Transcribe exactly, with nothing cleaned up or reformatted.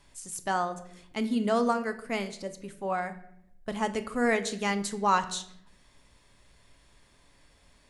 dispelled, and he no longer cringed as before, but had the courage again to watch